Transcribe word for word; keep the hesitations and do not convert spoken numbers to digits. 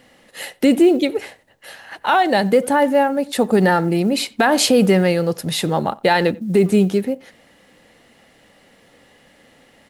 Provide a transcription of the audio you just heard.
Dediğin gibi aynen detay vermek çok önemliymiş. Ben şey demeyi unutmuşum ama yani dediğin gibi